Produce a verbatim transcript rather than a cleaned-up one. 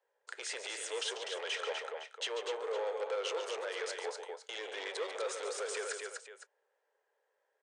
и сидеть с вашим ребеночком. Чего доброго подожжет на наездку или доведет до слез соседских.